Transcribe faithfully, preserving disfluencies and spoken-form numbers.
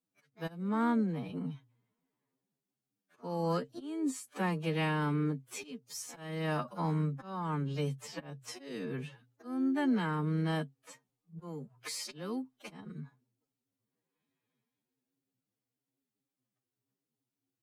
bemanning. På Instagram tipsar jag om barnlitteratur under namnet Boksloken.